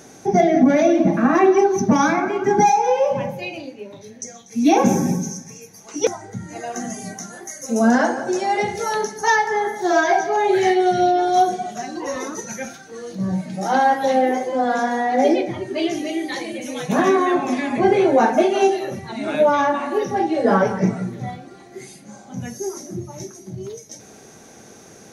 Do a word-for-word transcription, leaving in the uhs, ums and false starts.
Celebrate. Are you inspired today? Yes. What beautiful butterfly for you. Butterfly. Ah, what do you want, baby? What? Which one you like?